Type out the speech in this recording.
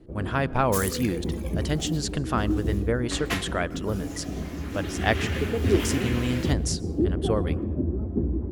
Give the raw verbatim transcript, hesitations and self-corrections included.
When high power is used, attention is confined within very circumscribed limits, but its action is exceedingly intense and absorbing.